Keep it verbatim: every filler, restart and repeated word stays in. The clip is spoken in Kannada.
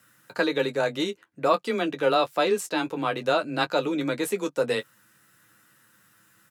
ದಾಖಲೆಗಳಿಗಾಗಿ ಡಾಕ್ಯುಮೆಂಟ್ಗಳ ಫೈಲ್ ಸ್ಟ್ಯಾಂಪ್ ಮಾಡಿದ ನಕಲು ನಿಮಗೆ ಸಿಗುತ್ತದೆ.